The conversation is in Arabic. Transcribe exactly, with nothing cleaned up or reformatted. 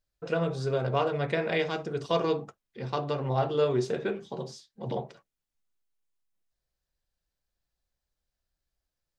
اترمى في الزبالة بعد ما كان أي حد بيتخرج يحضر معادلة ويسافر، خلاص الموضوع انتهى.